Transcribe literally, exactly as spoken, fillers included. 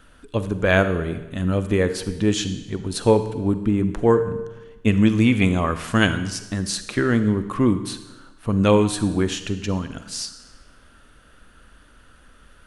of the battery and of the expedition, it was hoped would be important in relieving our friends and securing recruits from those who wished to join us.